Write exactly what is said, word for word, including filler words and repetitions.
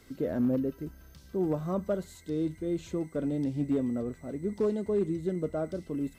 के एमएलए थे, तो वहाँ पर स्टेज पे शो करने नहीं दिया मुनव्वर फारूकी। कोई ना कोई रीज़न बताकर पुलिस